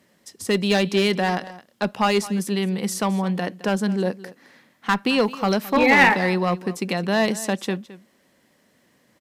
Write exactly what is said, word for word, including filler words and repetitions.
So the idea that a pious Muslim is someone that doesn't look happy or colourful yeah. or very well put together is such a